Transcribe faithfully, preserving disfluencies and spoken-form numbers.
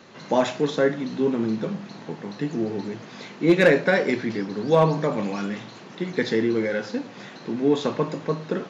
Passport size की दो नवीनतम फोटो, ठीक वो हो गई। एक रहता है एफिडेविट, वो आप अपना बनवा लें, ठीक कचहरी वगैरह से। तो वो शपथ पत्र